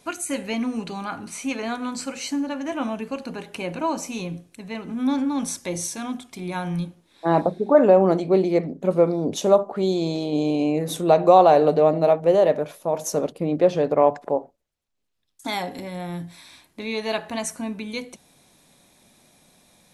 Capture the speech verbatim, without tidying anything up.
Forse è venuto, una... sì, ve- non sono riuscita ad andare a vederlo, non ricordo perché, però sì, è venuto, non, non spesso, non tutti gli anni. Eh, perché quello è uno di quelli che proprio mm, ce l'ho qui sulla gola e lo devo andare a vedere per forza perché mi piace troppo. Eh, eh, devi vedere appena escono i biglietti.